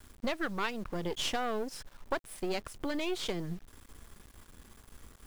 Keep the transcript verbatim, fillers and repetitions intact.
Never mind what it shows. What's the explanation?